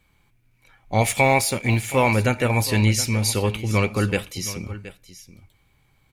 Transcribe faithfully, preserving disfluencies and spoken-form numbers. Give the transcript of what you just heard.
En France, une forme d'interventionnisme se retrouve dans le colbertisme.